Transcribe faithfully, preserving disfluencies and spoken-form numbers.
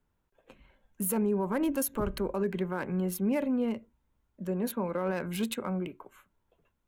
Zamiłowanie do sportu odgrywa niezmiernie doniosłą rolę w życiu Anglików.